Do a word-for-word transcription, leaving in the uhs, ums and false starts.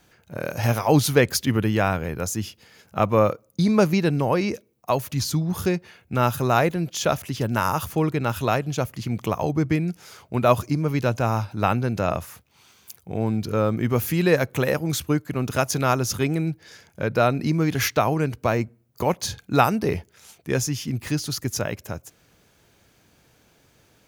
äh, herauswächst über die Jahre, dass ich aber immer wieder neu auf die Suche nach leidenschaftlicher Nachfolge, nach leidenschaftlichem Glaube bin und auch immer wieder da landen darf. Und ähm, über viele Erklärungsbrücken und rationales Ringen äh, dann immer wieder staunend bei Gott lande, der sich in Christus gezeigt hat.